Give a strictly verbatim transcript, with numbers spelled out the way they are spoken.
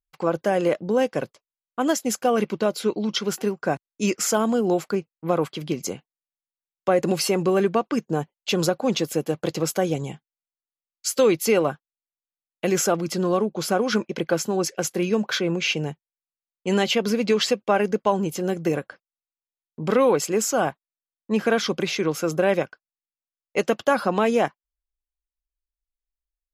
В квартале Блэкард она снискала репутацию лучшего стрелка и самой ловкой воровки в гильдии. Поэтому всем было любопытно, чем закончится это противостояние. «Стой, тело!» Лиса вытянула руку с оружием и прикоснулась острием к шее мужчины. «Иначе обзаведешься парой дополнительных дырок». «Брось, лиса!» — нехорошо прищурился здоровяк. «Эта птаха моя!»